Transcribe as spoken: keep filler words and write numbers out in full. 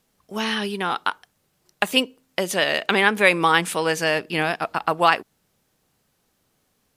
Wow, you know, I, I think as a, I mean, I'm very mindful as a, you know, a, a white